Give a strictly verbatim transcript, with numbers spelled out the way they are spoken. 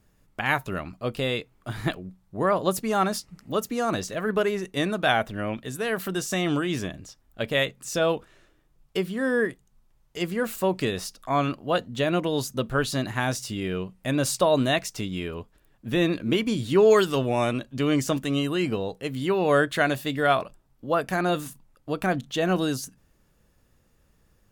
Bathroom. Okay, we're let's be honest. Let's be honest. Everybody's in the bathroom is there for the same reasons. Okay, so if you're if you're focused on what genitals the person has to you and the stall next to you, then maybe you're the one doing something illegal. If you're trying to figure out what kind of what kind of genitals